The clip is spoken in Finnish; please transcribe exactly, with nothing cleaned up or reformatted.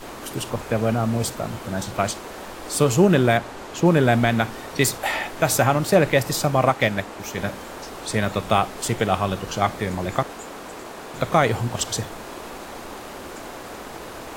yksityiskohtia voi enää muistaa, mutta näin se taisi se on suunnilleen, suunnilleen mennä. Siis tässähän on selkeästi sama rakenne kuin siinä, siinä tota, Sipilän hallituksen aktiivimalli. Mutta kai on, koska se